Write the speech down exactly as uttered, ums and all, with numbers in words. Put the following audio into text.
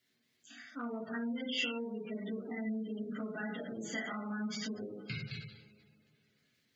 Our pioneers show we can do anything provided we set our minds to it.